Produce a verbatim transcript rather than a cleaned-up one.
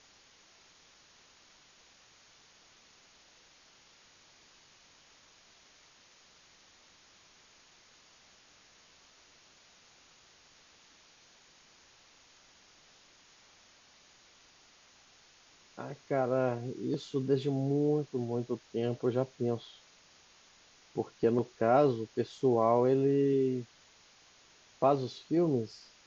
Ai, cara, isso desde muito, muito tempo eu já penso. Porque no caso, o pessoal ele faz os filmes